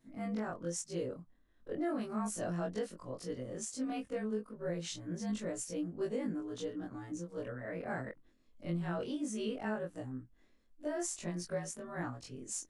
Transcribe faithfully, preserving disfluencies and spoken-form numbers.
and doubtless do, but knowing also how difficult it is to make their lucubrations interesting within the legitimate lines of literary art, and how easy out of them, thus transgress the moralities,